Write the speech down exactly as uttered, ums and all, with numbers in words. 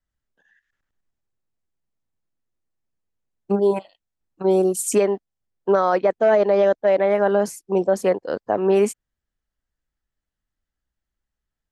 Mil, mil cien, no, ya todavía no llegó, todavía no llegó a los mil doscientos, está mil,